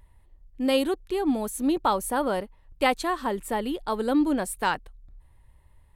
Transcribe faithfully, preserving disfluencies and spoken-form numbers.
नैऋत्य मोसमी पावसावर त्याच्या हालचाली अवलंबून असतात.